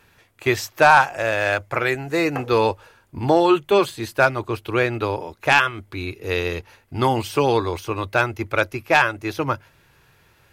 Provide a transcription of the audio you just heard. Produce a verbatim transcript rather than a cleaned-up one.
che sta eh, prendendo molto, si stanno costruendo campi, eh, non solo, sono tanti praticanti, insomma